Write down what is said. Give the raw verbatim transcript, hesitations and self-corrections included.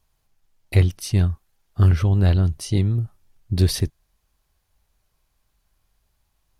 Elle tient un journal intime de ses